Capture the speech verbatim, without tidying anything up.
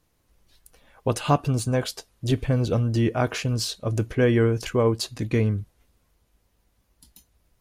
What happens next depends on the actions of the player throughout the game.